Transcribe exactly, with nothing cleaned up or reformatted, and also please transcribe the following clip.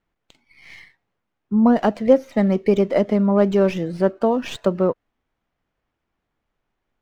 Мы ответственны перед этой молодежью за то, чтобы